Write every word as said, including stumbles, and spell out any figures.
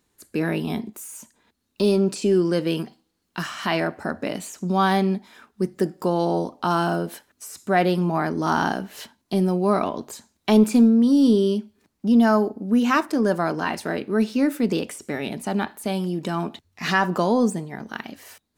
experience into living a higher purpose, one with the goal of spreading more love in the world. And to me, you know, we have to live our lives, right? We're here for the experience. I'm not saying you don't have goals in your life,